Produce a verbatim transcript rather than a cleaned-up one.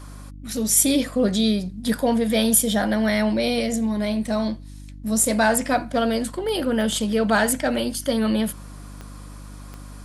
o círculo de, de convivência já não é o mesmo, né? Então, você basicamente, pelo menos comigo, né? Eu cheguei, eu basicamente tenho a minha